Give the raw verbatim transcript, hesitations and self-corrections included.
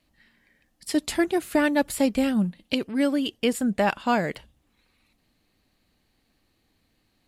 So turn your frown upside down. It really isn't that hard.